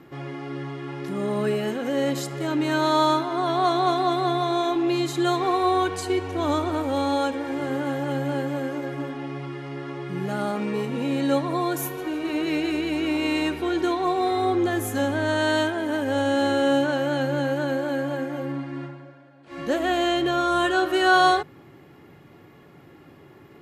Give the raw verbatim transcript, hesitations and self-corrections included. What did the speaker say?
Tu ești a mea mijlocitoare, la milostivul Dumnezeu, de n-ar avea